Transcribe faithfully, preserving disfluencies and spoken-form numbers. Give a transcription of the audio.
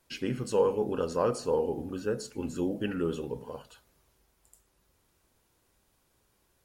Schwefelsäure oder Salzsäure umgesetzt und so in Lösung gebracht.